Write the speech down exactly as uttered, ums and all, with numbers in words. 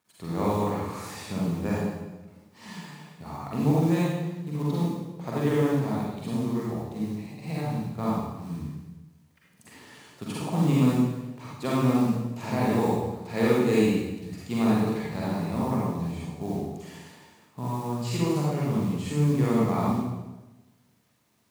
또 여러 하셨는데, 야, 아니 뭐 근데 이 보통 받으려면 다 이 정도를 먹긴 해야 하니까. 음. 또 초코님은 박정현 달아요. 다이어데이 듣기만 해도 달달하네요. 라고 보내주셨고, 어, 칠오사팔 번님 추운 겨울 마음